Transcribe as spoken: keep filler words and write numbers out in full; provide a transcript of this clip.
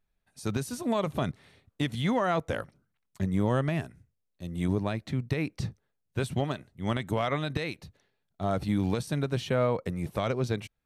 So this is a lot of fun. If you are out there and you are a man and you would like to date this woman, you want to go out on a date, uh, if you listen to the show and you thought it was interesting,